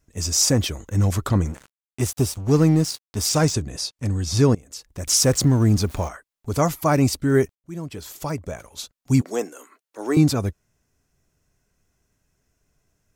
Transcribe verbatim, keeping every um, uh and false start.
is essential in overcoming them. It's this willingness, decisiveness, and resilience that sets Marines apart. With our fighting spirit, we don't just fight battles, we win them. Marines are the